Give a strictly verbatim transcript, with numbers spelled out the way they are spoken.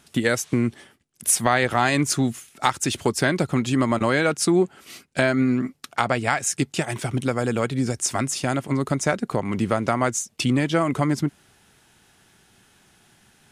die ersten zwei Reihen zu achtzig Prozent. Da kommt natürlich immer mal neue dazu. Ähm, aber ja, es gibt ja einfach mittlerweile Leute, die seit zwanzig Jahren auf unsere Konzerte kommen. Und die waren damals Teenager und kommen jetzt mit